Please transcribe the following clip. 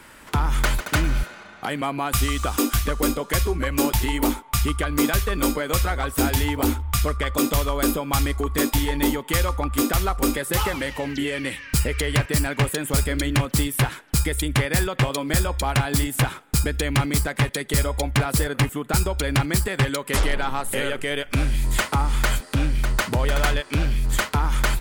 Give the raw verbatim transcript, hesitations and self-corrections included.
Ah, mm, ay mamacita, te cuento que tú me motivas y que al mirarte no puedo tragar saliva, porque con todo eso mami que usted tiene yo quiero conquistarla porque sé que me conviene. Es que ella tiene algo sensual que me hipnotiza, que sin quererlo todo me lo paraliza. Vete mamita que te quiero complacer, disfrutando plenamente de lo que quieras hacer. Ella quiere, mm, ah, mm, voy a darle, mm, ah,